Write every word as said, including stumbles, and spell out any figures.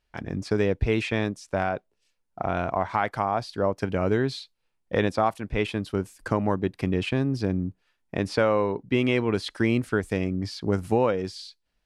And, and so they have patients that uh, are high cost relative to others. And it's often patients with comorbid conditions. And, and so being able to screen for things with voice